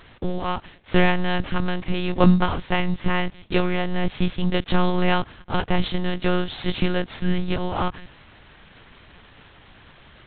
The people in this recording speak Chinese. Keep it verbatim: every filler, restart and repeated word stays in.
我虽然呢，他们可以温饱三餐，有人呢细心的照料啊，但是呢就失去了自由啊。